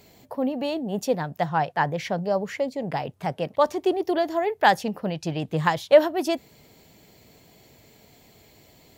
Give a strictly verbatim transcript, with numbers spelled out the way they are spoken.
খনি বেয়ে নিচে নামতে হয়। তাদের সঙ্গে অবশ্যই একজন গাইড থাকেন। পথে তিনি তুলে ধরেন প্রাচীন খনিটির ইতিহাস। এভাবে যে